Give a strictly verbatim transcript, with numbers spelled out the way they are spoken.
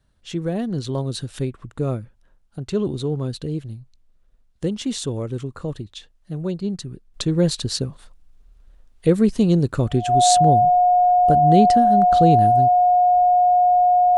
She ran as long as her feet would go, until it was almost evening. Then she saw a little cottage, and went into it to rest herself. Everything in the cottage was small, but neater and cleaner than